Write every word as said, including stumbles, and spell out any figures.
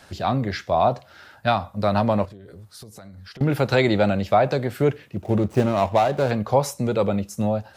angespart. Ja, und dann haben wir noch die sozusagen Stümmelverträge, die werden dann nicht weitergeführt, die produzieren dann auch weiterhin, Kosten wird aber nichts neu